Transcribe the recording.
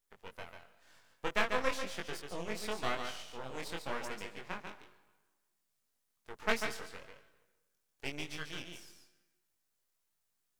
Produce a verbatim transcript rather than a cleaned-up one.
with them. But that relationship is only so much or only so far as they make you happy. Their prices are good. They meet your needs.